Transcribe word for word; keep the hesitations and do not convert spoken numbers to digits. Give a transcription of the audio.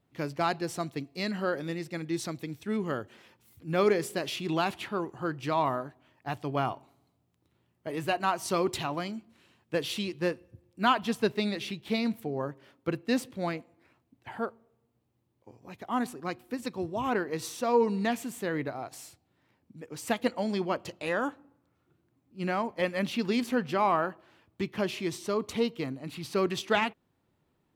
because God does something in her, and then he's going to do something through her. Notice that she left her, her jar at the well. Right? Is that not so telling? That she, that not just the thing that she came for, but at this point, her, like honestly, like physical water is so necessary to us. Second only what? To air? You know? And, and she leaves her jar because she is so taken and she's so distracted